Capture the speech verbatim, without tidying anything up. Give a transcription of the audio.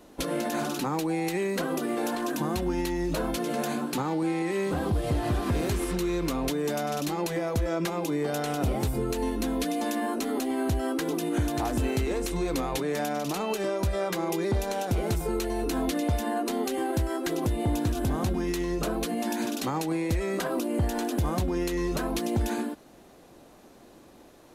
My way, my way, my way. Yes, way, my way, my way, my way. I say yes, way, my way, my way, my way. My way, my way, my way.